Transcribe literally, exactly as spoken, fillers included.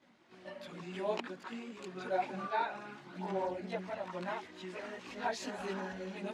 turiyo turiburana ngo njye mbona mbona hashize